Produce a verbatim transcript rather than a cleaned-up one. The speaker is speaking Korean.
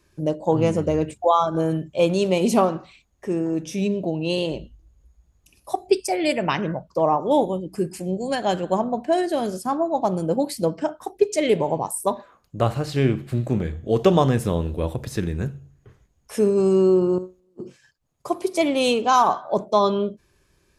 근데 거기에서 내가 음, 좋아하는 애니메이션 그 주인공이 커피 젤리를 많이 먹더라고. 그래서 그 궁금해가지고 한번 편의점에서 사 먹어봤는데 혹시 너 펴- 커피 젤리 먹어봤어? 나 사실 궁금해. 어떤 만화에서 나오는 거야, 커피 젤리는? 그 커피 젤리가 어떤